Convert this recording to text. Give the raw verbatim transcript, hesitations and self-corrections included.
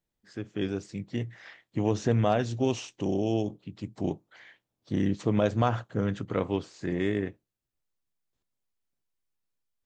que você fez assim que, que você mais gostou, que tipo, que foi mais marcante para você?